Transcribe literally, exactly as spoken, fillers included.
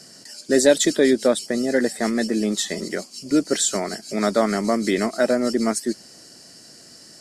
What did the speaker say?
L'esercito aiutò a spegnere le fiamme dell'incendio. Due persone, una donna e un bambino, erano rimasti uccisi.